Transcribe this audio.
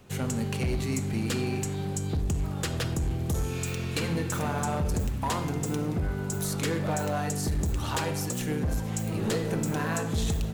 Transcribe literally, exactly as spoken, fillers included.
from the K G B. In the clouds and on the moon, obscured by lights, who hides the truth? He lit the match